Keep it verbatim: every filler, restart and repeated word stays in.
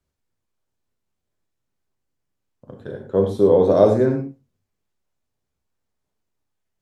Okay. Kommst du aus Asien?